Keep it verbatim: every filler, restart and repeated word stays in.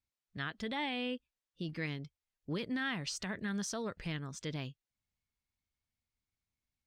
Not today, he grinned. Whit and I are starting on the solar panels today.